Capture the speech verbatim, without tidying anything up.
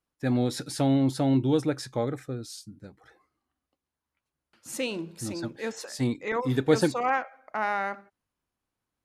Temos, são, são duas lexicógrafas, Débora. Sim, sim. São, eu, sim. Eu, e depois eu você... sou a, a